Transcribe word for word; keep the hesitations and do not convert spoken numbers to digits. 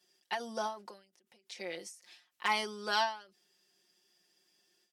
I love going through pictures. I love